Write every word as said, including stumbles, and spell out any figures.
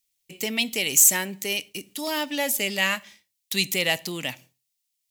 Tema interesante. Tú hablas de la tuiteratura.